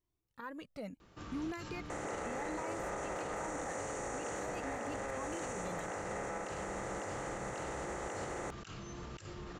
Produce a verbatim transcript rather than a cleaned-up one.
ᱟᱨ ᱢᱤᱫᱴᱮᱱ ᱤᱭᱩᱱᱟᱭᱴᱮᱰ ᱮᱭᱟᱨᱞᱟᱭᱱᱥ ticket counter ᱢᱤᱫ ᱜᱷᱟᱹᱲᱤᱡ ᱞᱟᱹᱜᱤᱫ ᱠᱟᱹᱢᱤ ᱦᱩᱭ ᱞᱮᱱᱟ।